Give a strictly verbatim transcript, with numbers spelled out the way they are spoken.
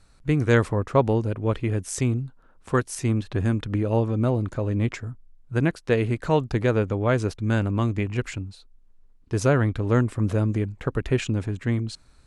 Being therefore troubled at what he had seen, for it seemed to him to be all of a melancholy nature, the next day he called together the wisest men among the Egyptians, desiring to learn from them the interpretation of his dreams.